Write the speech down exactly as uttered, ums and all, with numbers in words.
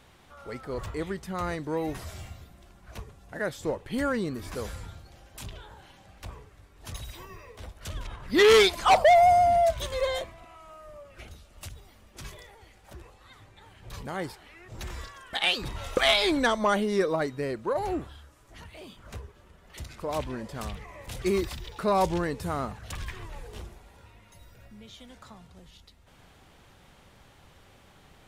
Wake up every time, bro. I gotta start parrying this stuff. Yeet! Oh, give me that! Nice. Bang! Bang! Not my head like that, bro. Clobbering time. It's clobbering time. Mission accomplished.